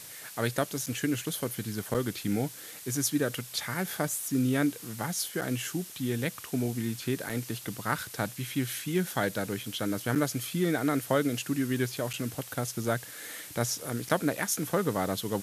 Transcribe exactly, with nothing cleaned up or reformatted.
Aber ich glaube, das ist ein schönes Schlusswort für diese Folge, Timo. Es ist wieder total faszinierend, was für einen Schub die Elektromobilität eigentlich gebracht hat, wie viel Vielfalt dadurch entstanden ist. Wir haben das in vielen anderen Folgen in Studiovideos hier auch schon im Podcast gesagt, dass, ähm, ich glaube in der ersten Folge war das sogar,